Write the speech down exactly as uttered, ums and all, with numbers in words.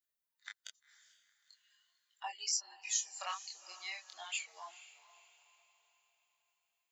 алиса напиши франки угоняют нашу лампу